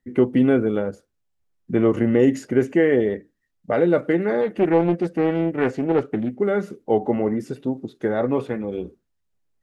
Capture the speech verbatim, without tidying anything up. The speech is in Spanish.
¿Qué opinas de las, de los remakes? ¿Crees que vale la pena que realmente estén rehaciendo las películas? O como dices tú, pues quedarnos en el,